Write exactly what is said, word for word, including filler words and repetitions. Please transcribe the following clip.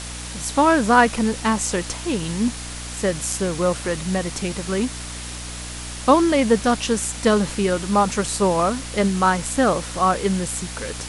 "As far as I can ascertain," said Sir Wilfrid meditatively, "only the Duchess Delafield Montresor and myself are in the secret.